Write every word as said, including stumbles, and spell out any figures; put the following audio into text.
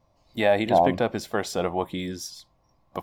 Yeah, he just um, picked up his first set of Wookiees